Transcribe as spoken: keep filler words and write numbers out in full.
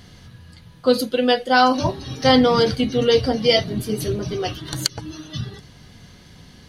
Con su primer trabajo, ganó el título de candidata en Ciencias Matemáticas.